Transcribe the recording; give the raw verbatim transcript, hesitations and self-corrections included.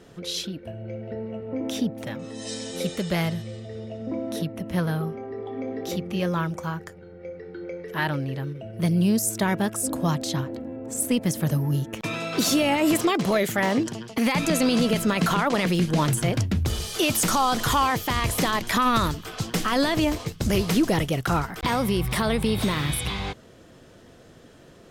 sheep. Keep them. Keep the bed. Keep the pillow. Keep the alarm clock. I don't need them. The new Starbucks Quad Shot. Sleep is for the weak. Yeah, he's my boyfriend. That doesn't mean he gets my car whenever he wants it. It's called Carfax dot com. I love you, but you gotta get a car. Elvive Color Vive Mask.